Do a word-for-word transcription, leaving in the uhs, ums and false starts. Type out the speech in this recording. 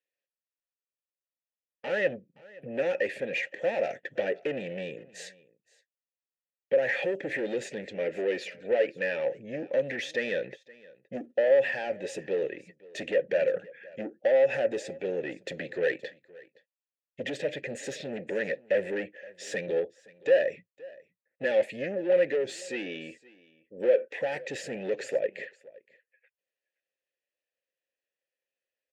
I am not a finished product by any means. But I hope if you're listening to my voice right now, you understand you all have this ability to get better. You all have this ability to be great. You just have to consistently bring it every single day. Now, if you want to go see what practicing looks like,